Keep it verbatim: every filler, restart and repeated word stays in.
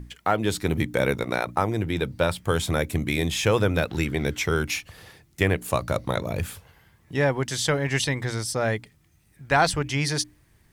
I'm just going to be better than that. I'm going to be the best person I can be and show them that leaving the church didn't fuck up my life. Yeah, which is so interesting because it's like that's what Jesus